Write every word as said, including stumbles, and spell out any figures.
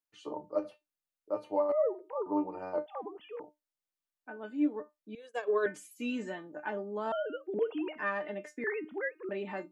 So that's that's why I really want to have. I love you use that word seasoned. I love at an experience where somebody has